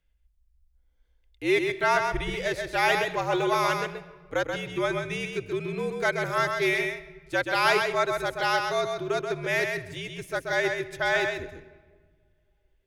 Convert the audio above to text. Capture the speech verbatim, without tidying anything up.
एकटा फ्रीस्टाइल पहलवान प्रतिद्वंदीक दुनू कन्हाकेँ चटाई पर सटा कऽ तुरत मैच जीत सकैत छथि।